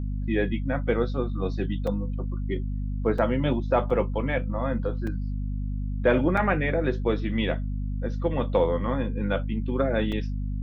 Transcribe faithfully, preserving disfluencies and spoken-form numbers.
fidedigna, pero esos los evito mucho porque pues a mí me gusta proponer, ¿no? Entonces, de alguna manera les puedo decir, mira, es como todo, ¿no? En, en la pintura ahí es